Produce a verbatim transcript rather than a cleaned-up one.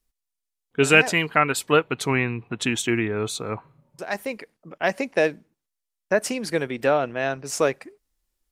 Because that team kind of split between the two studios, so I think I think that that team's going to be done, man. It's like